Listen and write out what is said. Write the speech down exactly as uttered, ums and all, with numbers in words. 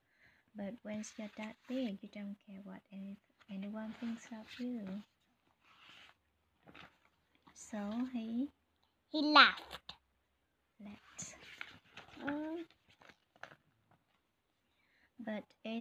But once you're that big, you don't care what any, anyone thinks of you. So he he laughed. Left. Mm. But